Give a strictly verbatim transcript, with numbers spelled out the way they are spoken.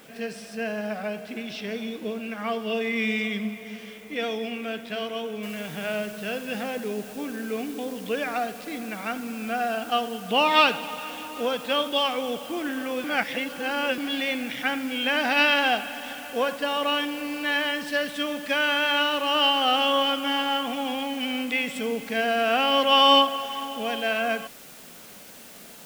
الساعة شيء عظيم يوم ترونها تذهل كل مرضعة عما أرضعت وتضع كل حمل حملها وترى الناس سكارى وما هم بسكارى ولكن